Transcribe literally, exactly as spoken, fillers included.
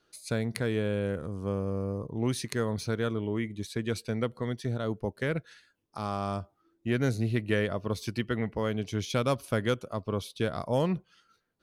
scénka je v Louis C K-ovom seriáli Louis, kde sedia stand-up komici, hrajú poker a jeden z nich je gay a proste typek mu povie niečo shut up faggot a proste a on